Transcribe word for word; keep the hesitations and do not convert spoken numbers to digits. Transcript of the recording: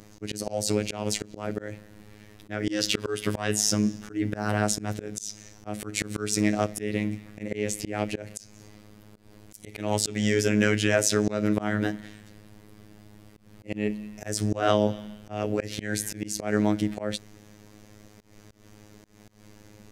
which is also a JavaScript library. Now, E S Traverse provides some pretty badass methods uh, for traversing and updating an A S T object. It can also be used in a Node.js or web environment. And it, as well, uh, adheres to the SpiderMonkey parse.